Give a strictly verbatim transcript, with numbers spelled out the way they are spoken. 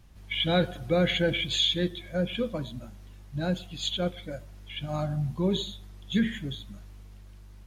Шәарҭ баша шәысшеит ҳәа шәыҟазма? Насгьы сҿаԥхьа шәаарымгоз џьыршьозма?